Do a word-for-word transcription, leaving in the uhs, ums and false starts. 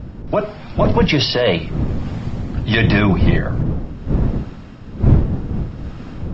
What, what would you say you do here?